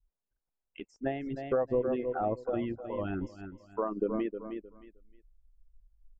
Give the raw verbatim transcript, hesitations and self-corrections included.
Its name is probably also influenced from the myth.